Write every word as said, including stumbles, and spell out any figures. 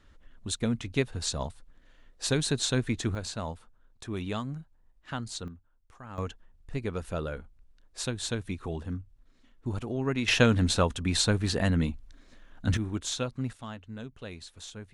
was going to give herself, so said Sophie to herself, to a young, handsome, proud pig of a fellow, so Sophie called him, who had already shown himself to be Sophie's enemy, and who would certainly find no place for Sophie